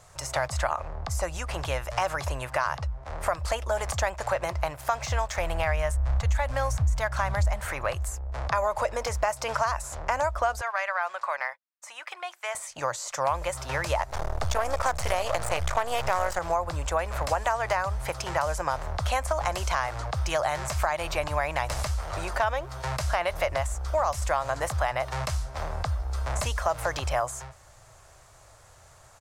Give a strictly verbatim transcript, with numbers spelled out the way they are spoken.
to start strong, so you can give everything you've got. From plate-loaded strength equipment and functional training areas to treadmills, stair climbers, and free weights. Our equipment is best in class, and our clubs are right around the corner, so you can make this your strongest year yet. Join the club today and save twenty-eight dollars or more when you join for one dollar down, fifteen dollars a month. Cancel anytime. Deal ends Friday, January ninth. Are you coming? Planet Fitness. We're all strong on this planet. See club for details.